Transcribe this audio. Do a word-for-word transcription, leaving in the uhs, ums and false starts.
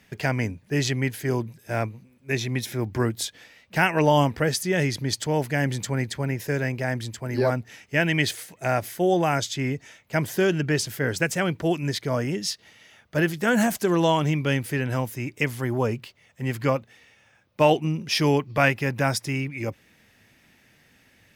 to come in. There's your midfield. Um, there's your midfield brutes. Can't rely on Prestia. He's missed twelve games in twenty twenty, thirteen games in twenty-one. Yep. He only missed uh, four last year, come third in the best and fairest. That's how important this guy is. But if you don't have to rely on him being fit and healthy every week, and you've got Bolton, Short, Baker, Dusty, you got